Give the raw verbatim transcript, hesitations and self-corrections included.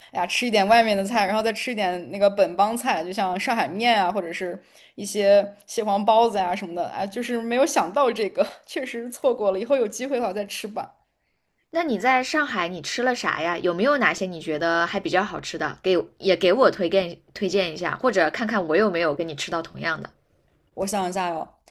哎呀，吃一点外面的菜，然后再吃一点那个本帮菜，就像上海面啊，或者是一些蟹黄包子啊什么的，哎，就是没有想到这个，确实错过了，以后有机会的话再吃吧。那你在上海你吃了啥呀？有没有哪些你觉得还比较好吃的？给也给我推荐推荐一下，或者看看我有没有跟你吃到同样的。我想一下哟，